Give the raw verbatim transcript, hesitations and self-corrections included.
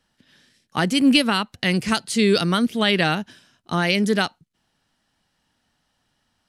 I didn't give up, and cut to a month later, I ended up